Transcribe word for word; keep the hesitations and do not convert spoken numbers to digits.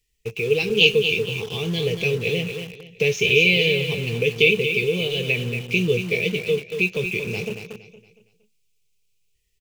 Kiểu, lắng nghe câu chuyện của họ nên là tao nghĩ là tao sẽ học ngành báo chí để, kiểu, ờ, làm cái người kể cho câu cái câu chuyện đó đó.